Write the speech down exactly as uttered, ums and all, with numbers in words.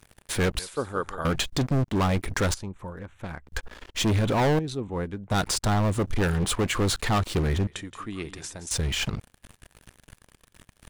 Phipps, for her part, didn't like dressing for effect. She had always avoided that style of appearance which was calculated to create a sensation.